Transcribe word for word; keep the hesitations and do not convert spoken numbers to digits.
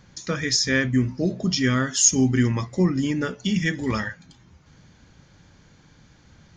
A vista recebe um pouco de ar sobre uma colina irregular.